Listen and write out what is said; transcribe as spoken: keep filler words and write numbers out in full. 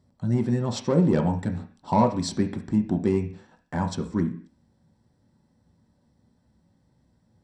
And even in Australia, one can hardly speak of people being out of reach.